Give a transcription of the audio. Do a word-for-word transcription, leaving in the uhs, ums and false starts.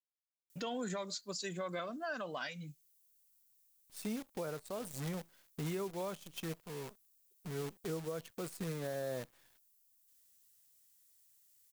Então os jogos que você jogava não eram online? Sim, pô, era sozinho. E eu gosto, tipo, eu, eu gosto, tipo assim, é,